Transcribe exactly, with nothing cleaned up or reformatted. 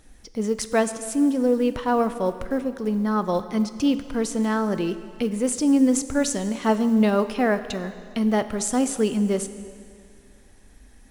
is expressed singularly powerful, perfectly novel, and deep personality, existing in this person having no character, and that precisely in this